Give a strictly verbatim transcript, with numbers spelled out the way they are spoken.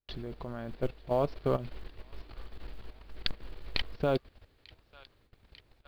le come interposto.